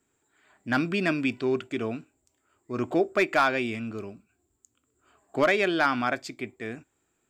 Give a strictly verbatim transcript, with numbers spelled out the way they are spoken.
நம்பி நம்பி தோற்கிறோம், ஒரு கோப்பைக்காக ஏங்குகிறோம். குறையெல்லாம் மறைச்சிக்கிட்டு